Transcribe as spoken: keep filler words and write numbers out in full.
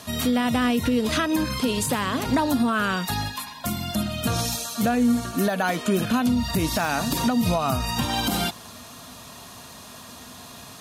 là đài truyền thanh thị xã Đông Hòa. Đây là đài truyền thanh thị xã Đông Hòa.